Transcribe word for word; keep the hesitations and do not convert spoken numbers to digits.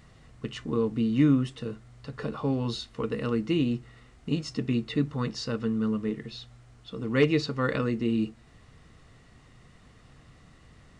which will be used to, to cut holes for the L E D, needs to be two point seven millimeters. So the radius of our L E D